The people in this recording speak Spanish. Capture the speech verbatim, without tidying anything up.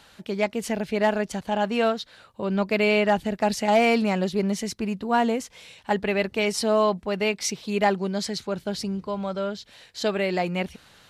que ya que se refiere a rechazar a Dios o no querer acercarse a Él ni a los bienes espirituales, al prever que eso puede exigir algunos esfuerzos incómodos sobre la inercia